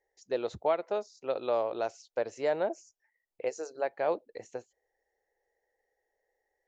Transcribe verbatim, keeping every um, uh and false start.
de los cuartos, lo, lo, las persianas, ese es blackout, estas